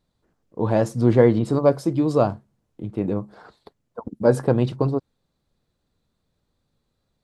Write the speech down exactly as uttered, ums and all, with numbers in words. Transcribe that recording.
O resto do jardim você não vai conseguir usar, entendeu? Basicamente, quando